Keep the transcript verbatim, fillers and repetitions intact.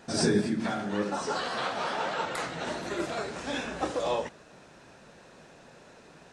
To say a few kind words. Oh.